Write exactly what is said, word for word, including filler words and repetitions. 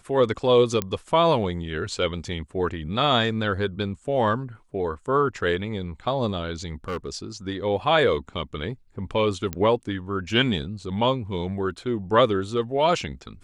For the close of the following year, seventeen forty-nine, there had been formed, for fur trading and colonizing purposes, the Ohio Company, composed of wealthy Virginians, among whom were two brothers of Washington.